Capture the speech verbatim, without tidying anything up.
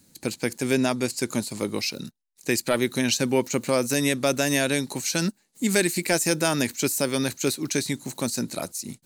z perspektywy nabywcy końcowego szyn. W tej sprawie konieczne było przeprowadzenie badania rynków szyn i weryfikacja danych przedstawionych przez uczestników koncentracji.